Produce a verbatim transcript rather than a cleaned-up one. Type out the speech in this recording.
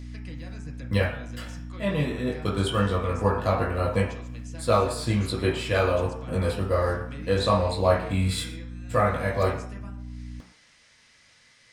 Yeah, and it, it, but this brings up an important topic, and I think Sally seems a bit shallow in this regard. It's almost like he's trying to act like